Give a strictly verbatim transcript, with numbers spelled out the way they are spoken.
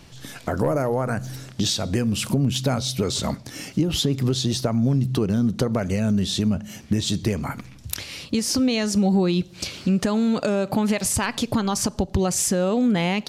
Agora é a hora de sabermos como está a situação. E eu sei que você está monitorando, trabalhando em cima desse tema. Isso mesmo, Rui. Então, uh, conversar aqui com a nossa população, né,